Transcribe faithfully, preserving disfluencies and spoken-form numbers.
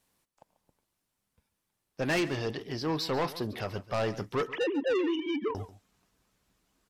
The neighbourhood is also often covered by the Brook.